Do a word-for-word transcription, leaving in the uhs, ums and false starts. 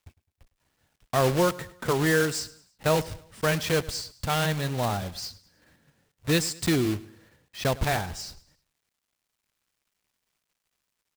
Our work, careers, health, friendships, time, and lives. This too shall pass.